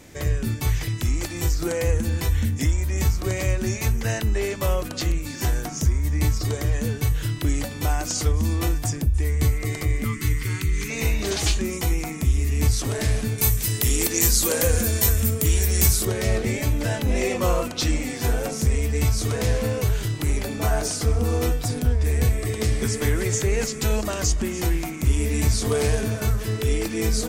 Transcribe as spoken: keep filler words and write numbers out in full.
It is well, it is well in the name of Jesus. It is well with my soul today. Hear you singing. It is well, it is well, it is well in the name of Jesus. It is well with my soul today. The Spirit says to my spirit, it is well, it is